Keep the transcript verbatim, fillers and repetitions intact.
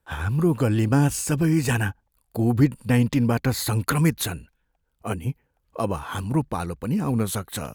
हाम्रो गल्लीमा सबैजना कोभिड नाइन्टिनबाट सङ्क्रमित छन् अनि अब हाम्रो पालो पनि आउन सक्छ।